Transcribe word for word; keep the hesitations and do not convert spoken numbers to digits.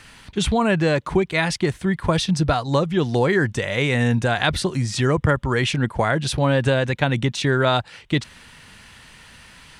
Just wanted to quick ask you three questions about Love Your Lawyer Day, and uh, absolutely zero preparation required. Just wanted to, to kind of get your uh, get.